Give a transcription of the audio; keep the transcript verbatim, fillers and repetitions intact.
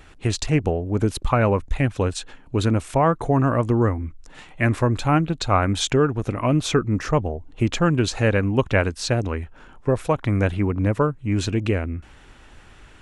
His table, with its pile of pamphlets, was in a far corner of the room, and from time to time, stirred with an uncertain trouble, he turned his head and looked at it sadly, reflecting that he would never use it again.